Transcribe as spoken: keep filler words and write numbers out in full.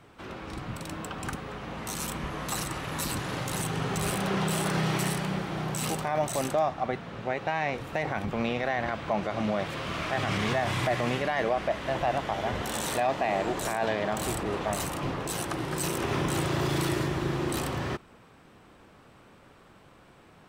ลูกค้าบางคนก็เอาไปไว้ใต้ใต้ถังตรงนี้ก็ได้นะครับกล่องกระขโมยใต้ถังนี้ได้แปะตรงนี้ก็ได้หรือว่าแปะด้านซ้ายด้านขวานะแล้วแต่ลูกค้าเลยเนาะที่ซื้อไป